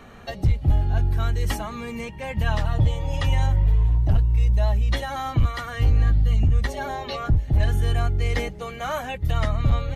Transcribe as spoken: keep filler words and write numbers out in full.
ਅੱਖਾਂ ਦੇ ਸਾਹਮਣੇ ਕਢਾ ਦੇਨੀਆਂ ਤੱਕਦਾ ਹੀ ਜਾਵਾਂ ਇਹਨਾਂ ਤੈਨੂੰ ਚਾਵਾਂ ਨਜ਼ਰਾਂ ਤੇਰੇ ਤੋਂ ਨਾ ਹਟਾਵਾਂ।